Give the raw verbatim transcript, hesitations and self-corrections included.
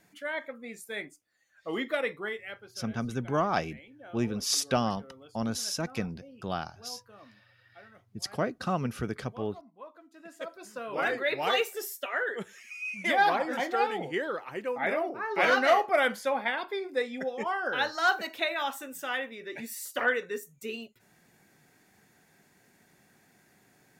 track of these things. Oh, we've got a great episode. Sometimes the bride will even stomp on a second glass. It's quite common for the couple. Welcome, welcome to this episode. What a great why? place to start. Yeah, why you're starting here? I don't know. I don't, I I don't know, it. but I'm so happy that you are. I love the chaos inside of you that you started this deep.